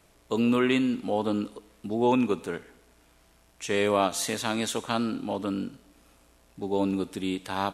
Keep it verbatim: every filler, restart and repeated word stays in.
억눌린 모든 무거운 것들, 죄와 세상에 속한 모든 무거운 것들이 다